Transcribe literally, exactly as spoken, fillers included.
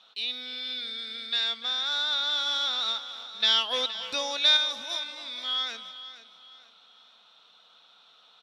إنما نعد لهم عد